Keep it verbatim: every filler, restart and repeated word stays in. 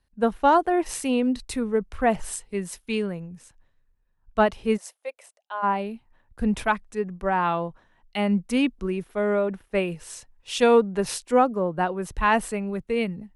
The father seemed to repress his feelings, but his fixed eye, contracted brow, and deeply furrowed face showed the struggle that was passing within.